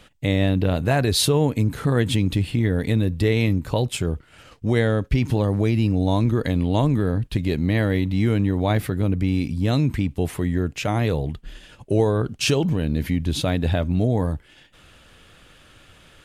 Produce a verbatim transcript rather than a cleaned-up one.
And uh, that is so encouraging to hear in a day and culture where people are waiting longer and longer to get married. You and your wife are going to be young people for your child or children if you decide to have more.